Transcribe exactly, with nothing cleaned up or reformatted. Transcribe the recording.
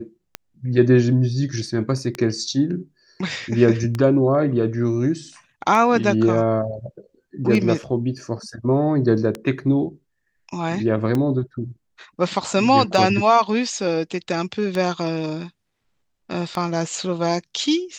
Il y a des musiques, je sais même pas c'est quel style. Il y a du danois, il y a du russe, Ah ouais, il y d'accord. a, il y a Oui, de mais l'afrobeat forcément, il y a de la techno, il ouais. y a vraiment de tout. Bah Il y forcément, a quoi? danois, russe, euh, t'étais un peu vers euh, euh, enfin la Slovaquie,